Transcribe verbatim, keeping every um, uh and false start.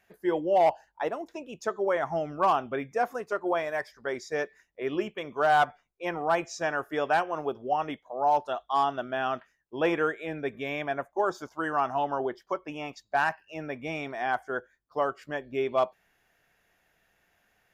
field wall. I don't think he took away a home run, but he definitely took away an extra base hit, a leaping grab in right center field. That one with Wandy Peralta on the mound later in the game. And, of course, the three-run homer, which put the Yanks back in the game after Clarke Schmidt gave up